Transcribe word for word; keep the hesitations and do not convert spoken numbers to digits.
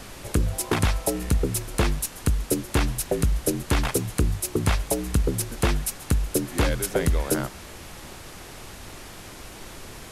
Yeah, this ain't gonna happen.